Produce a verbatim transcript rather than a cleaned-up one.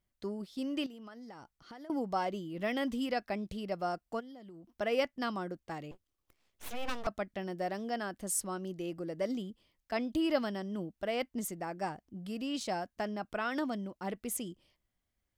ಮತ್ತು ಹಿಂದಿಲಿ ಮಲ್ಲ ಹಲವು ಬಾರಿ ರಣಧೀರ ಕಂಠೀರವ ಕೊಲ್ಲಲು ಪ್ರಯತ್ನ ಮಾಡುತ್ತಾರೆ. ಶ್ರೀರಂಗಪಟ್ಟಣದ ರಂಗನಾಥಸ್ವಾಮಿ ದೇಗುಲದಲ್ಲಿ ಕಂಠೀರವನನ್ನು ಪ್ರಯತ್ನಿಸಿದಾಗ ಗಿರೀಶ ತನ್ನ ಪ್ರಾಣವನ್ನು ಅರ್ಪಿಸಿ